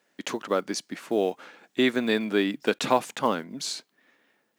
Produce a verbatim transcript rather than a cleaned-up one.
we talked about this before, even in the, the tough times,